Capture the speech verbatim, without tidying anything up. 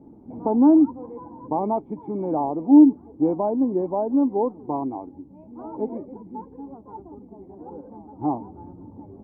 խմեն, բանակցություններ արվում եւ այլն եւ այլն, որ բան արվի։ Հա